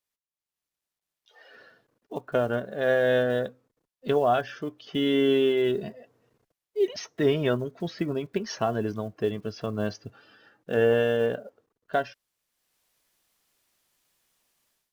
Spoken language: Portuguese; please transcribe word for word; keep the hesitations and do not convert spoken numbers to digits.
Pô, cara, é, eu acho que eles têm, eu não consigo nem pensar neles não terem, pra ser honesto. É,